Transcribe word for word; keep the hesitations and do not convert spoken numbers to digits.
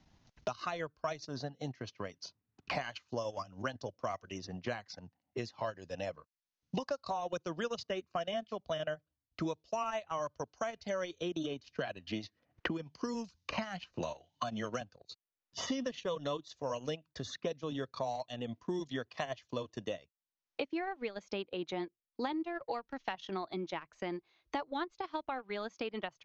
The higher prices and interest rates. Cash flow on rental properties in Jackson is harder than ever. Book a call with the Real Estate Financial Planner to apply our proprietary eighty-eight strategies to improve cash flow on your rentals. See the show notes for a link to schedule your call and improve your cash flow today. If you're a real estate agent, lender, or professional in Jackson that wants to help our real estate investors